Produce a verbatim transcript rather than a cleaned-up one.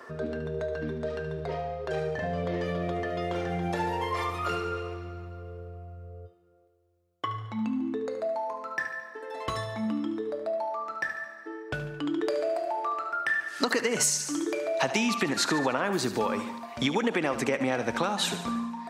Look at this. Had these been at school when I was a boy, you wouldn't have been able to get me out of the classroom.